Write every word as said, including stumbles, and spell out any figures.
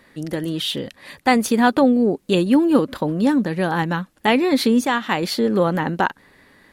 名的历史，但其他动物也拥有同样的热爱吗？来认识一下海狮罗南吧。